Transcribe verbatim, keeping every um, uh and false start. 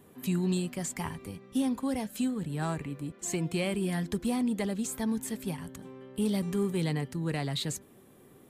Fiumi e cascate, e ancora fiori orridi, sentieri e altopiani dalla vista mozzafiato. E laddove la natura lascia spazio